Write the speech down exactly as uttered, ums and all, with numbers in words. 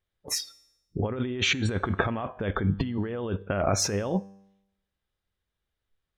What are the issues that could come up that could derail a, a sale?